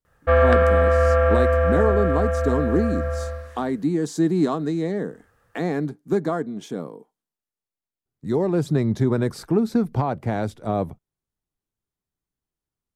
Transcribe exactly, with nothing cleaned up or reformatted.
Podcasts like Marilyn Lightstone Reads, Idea City on the Air, and The Garden Show. You're listening to an exclusive podcast of